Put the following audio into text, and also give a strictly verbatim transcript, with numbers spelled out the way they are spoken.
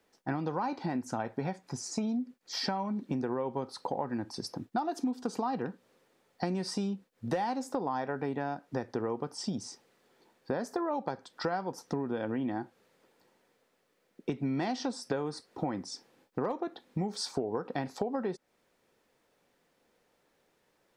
And on the right hand side, we have the scene shown in the robot's coordinate system. Now let's move the slider, and you see that is the LiDAR data that the robot sees. So as the robot travels through the arena, it measures those points. The robot moves forward, and forward is